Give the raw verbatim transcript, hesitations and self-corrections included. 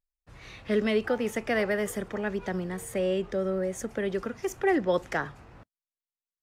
El médico dice que debe de ser por la vitamina C y todo eso, pero yo creo que es por el vodka.